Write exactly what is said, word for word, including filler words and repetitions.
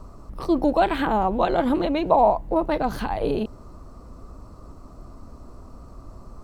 คือกูก็ถามว่าแล้วทำไมไม่บอกว่าไปกับใคร